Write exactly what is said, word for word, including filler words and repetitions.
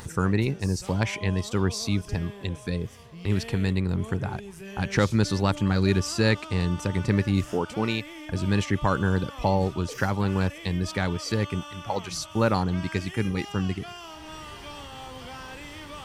infirmity in his flesh, and they still received him in faith. And he was commending them for that. Uh, Trophimus was left in Miletus sick in Second Timothy four twenty as a ministry partner that Paul was traveling with, and this guy was sick, and, and Paul just split on him because he couldn't wait for him to get